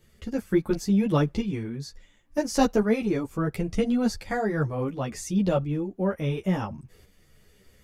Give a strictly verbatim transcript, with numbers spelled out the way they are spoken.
to the frequency you'd like to use and set the radio for a continuous carrier mode like C W or A M.